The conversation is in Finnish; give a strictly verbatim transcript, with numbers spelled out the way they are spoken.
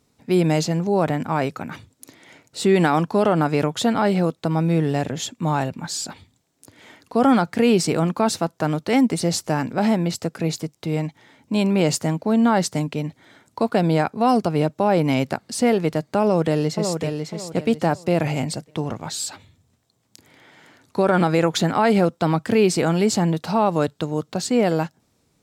viimeisen vuoden aikana. Syynä on koronaviruksen aiheuttama myllerrys maailmassa. Koronakriisi on kasvattanut entisestään vähemmistökristittyjen, niin miesten kuin naistenkin, kokemia valtavia paineita selvitä taloudellisesti, taloudellisesti ja pitää perheensä turvassa. Koronaviruksen aiheuttama kriisi on lisännyt haavoittuvuutta siellä,